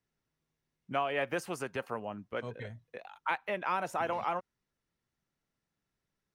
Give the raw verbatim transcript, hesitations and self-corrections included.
No, yeah, this was a different one, but okay. I, and honest, I don't, I don't.